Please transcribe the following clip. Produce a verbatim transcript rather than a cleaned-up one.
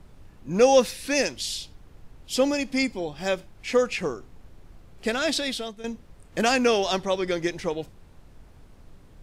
No offense. So many people have church hurt. Can I say something? And I know I'm probably going to get in trouble